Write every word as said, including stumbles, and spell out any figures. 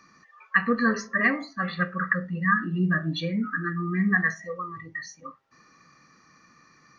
A tots els preus se'ls repercutirà l'I V A vigent en el moment de la seua meritació.